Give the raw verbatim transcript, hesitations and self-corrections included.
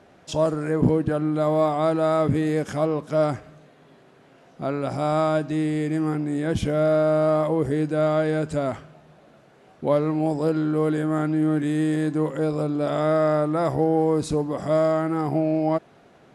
صرفه جل وعلا في خلقه الهادي لمن يشاء هدايته والمضل لمن يريد إضلاله سبحانه وتعالى.